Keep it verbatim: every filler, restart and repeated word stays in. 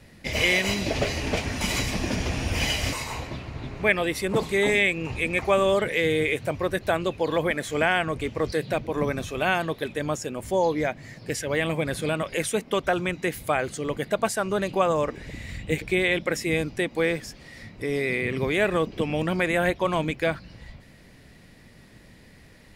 En, bueno, diciendo que en, en Ecuador eh, están protestando por los venezolanos, que hay protestas por los venezolanos, que el tema xenofobia, que se vayan los venezolanos. Eso es totalmente falso. Lo que está pasando en Ecuador es que el presidente, pues, eh, el gobierno tomó unas medidas económicas